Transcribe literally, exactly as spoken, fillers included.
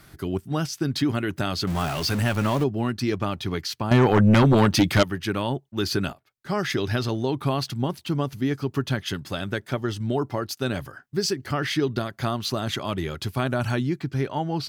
with less than two hundred thousand miles and have an auto warranty about to expire or no warranty coverage at all? Listen up. CarShield has a low-cost month-to-month vehicle protection plan that covers more parts than ever. Visit carshield dot com slash audio to find out how you could pay almost